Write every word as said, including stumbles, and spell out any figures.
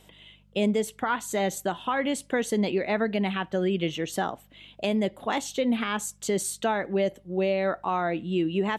In this process, the hardest person that you're ever going to have to lead is yourself. And the question has to start with, where are you? You have